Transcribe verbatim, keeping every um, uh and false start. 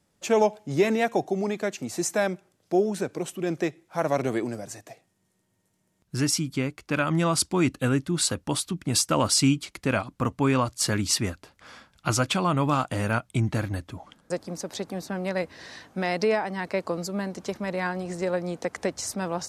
Čelo jen jako komunikační systém pouze pro studenty Harvardovy univerzity. Ze sítě, která měla spojit elitu, se postupně stala síť, která propojila celý svět. A začala nová éra internetu. Zatímco předtím jsme měli média a nějaké konzumenty těch mediálních sdělení, tak teď jsme vlastně